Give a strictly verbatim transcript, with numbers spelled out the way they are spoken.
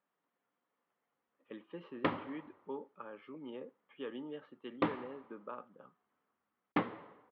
Elle fait ses études au à Jounieh puis à l'université lyonnaise de Barbda.